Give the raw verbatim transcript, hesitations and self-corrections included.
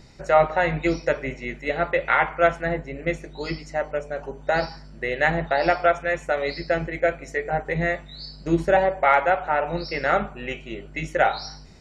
चौथा इनके उत्तर दीजिए। तो यहाँ पे आठ प्रश्न है, जिनमें से कोई भी छह प्रश्न का उत्तर देना है। पहला प्रश्न है संवेदी तंत्रिका किसे कहते हैं। दूसरा है पादप हार्मोन के नाम लिखिए। तीसरा